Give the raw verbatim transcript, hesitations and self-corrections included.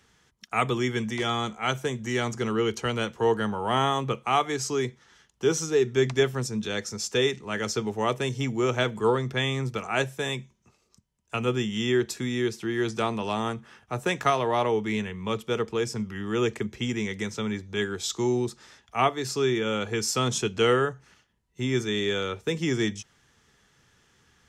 I believe in Deion. I think Deion's going to really turn that program around. But obviously, this is a big difference in Jackson State. Like I said before, I think he will have growing pains. But I think another year, two years, three years down the line, I think Colorado will be in a much better place and be really competing against some of these bigger schools. Obviously, uh, his son, Shedeur, he is a, uh, I think he is a